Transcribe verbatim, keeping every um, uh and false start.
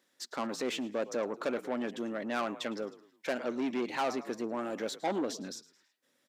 conversation, but uh, what California is doing right now in terms of trying to alleviate housing because they want to address homelessness.